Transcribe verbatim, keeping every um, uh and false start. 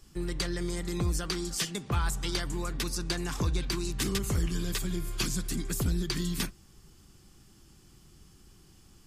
The girl made the news a reach. Said the boss they a road good, so then how you do it. You're afraid of life I live, cause I think I smell the beef.